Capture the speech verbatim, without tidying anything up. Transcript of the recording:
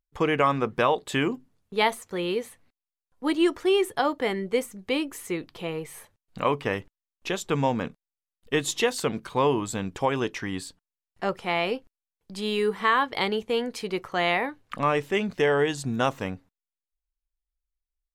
put it on the belt too? Yes, please. Would you please open this big suitcase? Okay, just a moment. It's just some clothes and toiletries. Okay. Do you have anything to declare? I think there is nothing.